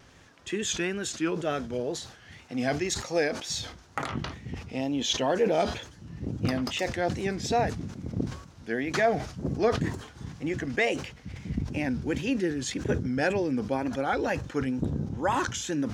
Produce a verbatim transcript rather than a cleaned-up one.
two stainless steel dog bowls, and you have these clips, and you start it up and check out the inside. There you go. Look, and you can bake. And what he did is he put metal in the bottom, but I like putting rocks in the